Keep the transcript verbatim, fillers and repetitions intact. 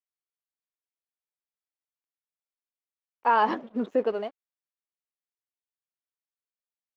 ああ、そういうことね。